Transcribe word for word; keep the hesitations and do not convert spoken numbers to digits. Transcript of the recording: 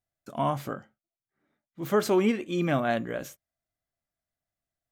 offer? Well, first of all, we need an email address.